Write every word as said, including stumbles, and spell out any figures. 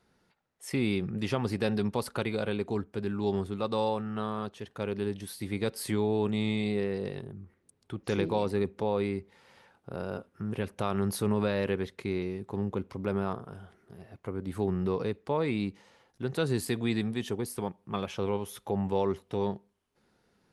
Sì, diciamo si tende un po' a scaricare le colpe dell'uomo sulla donna, a cercare delle giustificazioni e tutte le Sì, cose che poi eh, in realtà non sono vere perché comunque il problema eh, è proprio di fondo. E poi non so se hai seguito invece questo, ma mi ha lasciato proprio sconvolto